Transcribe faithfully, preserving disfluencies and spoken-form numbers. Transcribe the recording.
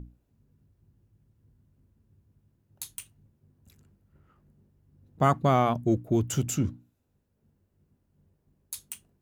Pápá oko tútù.